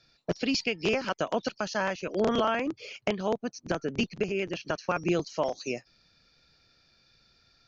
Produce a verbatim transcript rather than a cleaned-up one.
It Fryske Gea hat de otterpassaazje oanlein en hopet dat de dykbehearders dat foarbyld folgje.